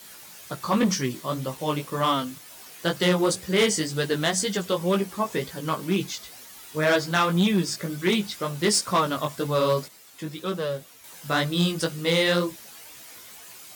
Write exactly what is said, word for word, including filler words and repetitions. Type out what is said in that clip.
a commentary on the Holy Quran, that there was places where the message of the Holy Prophet had not reached, whereas now news can reach from this corner of the world to the other by means of mail,